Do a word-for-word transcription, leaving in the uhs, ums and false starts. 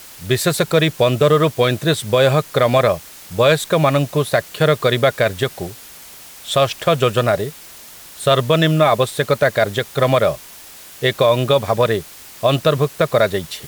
ବିଶେଷକରି ପନ୍ଦର ରୁ ପଇଁତିରିଶ ବୟଃକ୍ରମର ବୟସ୍କମାନଙ୍କୁ ସାକ୍ଷର କରିବା କାର୍ଯ୍ୟକୁ ଷଷ୍ଠ ଯୋଜନାରେ ସର୍ବନିମ୍ନ ଆବଶ୍ୟକତା କାର୍ଯ୍ୟକ୍ରମର ଏକ ଅଙ୍ଗ ଭାବରେ ଅନ୍ତର୍ଭୁକ୍ତ କରାଯାଇଛି ।